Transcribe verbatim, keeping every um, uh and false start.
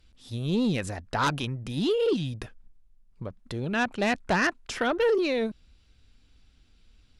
He is a dog indeed. But do not let that trouble you.